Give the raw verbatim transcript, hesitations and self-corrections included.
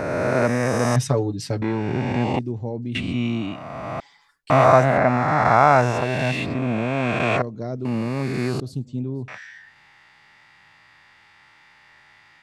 da minha saúde, sabe? Eu, eu tenho hobbies que, que me fazem ficar muito em casa, sabe? Eu tenho assistido, jogado muito e eu tô sentindo